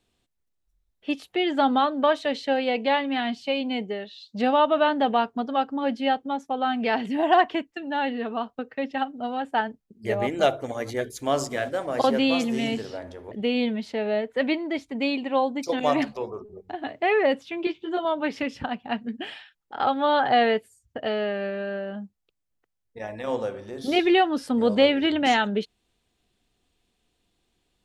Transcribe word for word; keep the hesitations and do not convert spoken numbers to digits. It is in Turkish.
Hiçbir zaman baş aşağıya gelmeyen şey nedir? Cevaba ben de bakmadım. Aklıma Hacı Yatmaz falan geldi. Merak ettim ne acaba? Bakacağım ama sen Ya benim de cevapla. aklıma Hacı Yatmaz geldi ama Hacı O Yatmaz değildir değilmiş. bence bu. Değilmiş, evet. E, Benim de işte değildir olduğu için Çok öyle bir... mantıklı olurdu. Evet, çünkü hiçbir zaman baş aşağı gelmedim. Ama evet. eee, Yani ne Ne olabilir? biliyor musun, Ne bu olabilir? devrilmeyen bir